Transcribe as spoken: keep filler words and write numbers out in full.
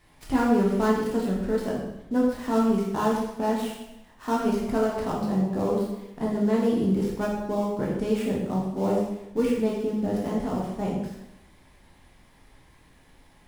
Can you find such a person? Note how his eyes flash, how his color comes and goes, and the many indescribable gradations of voice which make him the center of things.